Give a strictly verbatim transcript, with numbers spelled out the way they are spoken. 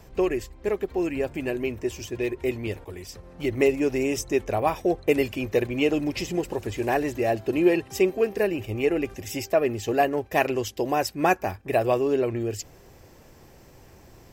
pero que podría finalmente suceder el miércoles. Y en medio de este trabajo, en el que intervinieron muchísimos profesionales de alto nivel, se encuentra el ingeniero electricista venezolano Carlos Tomás Mata, graduado de la Universidad